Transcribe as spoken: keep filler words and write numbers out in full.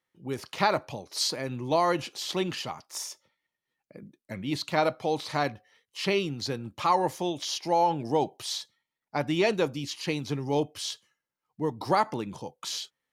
with catapults and large slingshots. And, and these catapults had chains and powerful, strong ropes. At the end of these chains and ropes were grappling hooks,